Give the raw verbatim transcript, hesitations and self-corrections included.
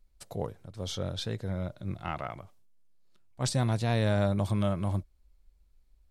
Kooi. Dat was uh, zeker uh, een aanrader. Bastiaan, had jij uh, nog een... Uh, nog een...